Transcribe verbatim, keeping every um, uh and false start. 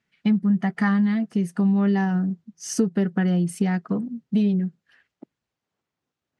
en Punta Cana, que es como la súper paradisíaco, divino.